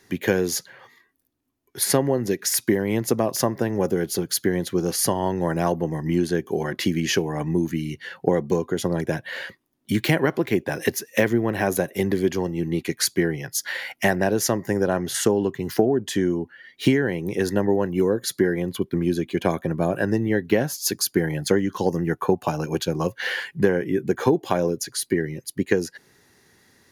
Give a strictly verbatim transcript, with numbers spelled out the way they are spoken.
because someone's experience about something, whether it's an experience with a song or an album or music or a T V show or a movie or a book or something like that, you can't replicate that. It's everyone has that individual and unique experience. And that is something that I'm so looking forward to hearing is, number one, your experience with the music you're talking about, and then your guest's experience, or you call them your co-pilot, which I love, the, the co-pilot's experience, because